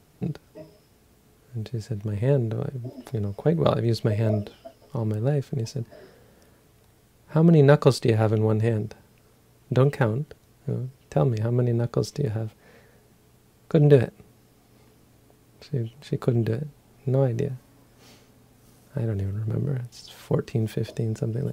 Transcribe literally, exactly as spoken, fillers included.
And, and she said, my hand, you know, quite well. I've used my hand all my life. And he said, how many knuckles do you have in one hand? Don't count. You know, tell me, how many knuckles do you have? Couldn't do it. She, she couldn't do it. No idea. I don't even remember. It's fourteen, fifteen, something like